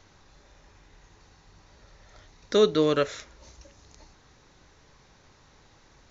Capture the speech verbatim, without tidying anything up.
тодоров